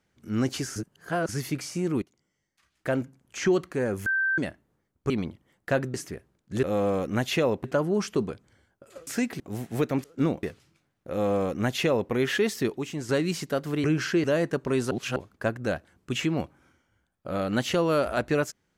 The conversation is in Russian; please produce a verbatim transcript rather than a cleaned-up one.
на часах зафиксировать кон- четкое время, времени, как действие для э, начала того, чтобы цикл в, в этом, ну, э, начало происшествия очень зависит от времени. Происшествие, да, это произошло. Когда? Почему? Э, начало операции